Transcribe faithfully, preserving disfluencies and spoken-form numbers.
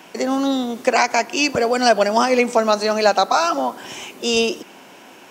Tiene un crack aquí, pero bueno, le ponemos ahí la información y la tapamos. Y